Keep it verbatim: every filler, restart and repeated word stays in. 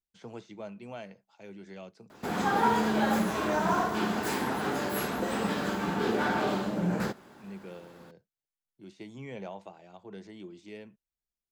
生活习惯，另外还有就是要增。那个有些音乐疗法呀，或者是有一些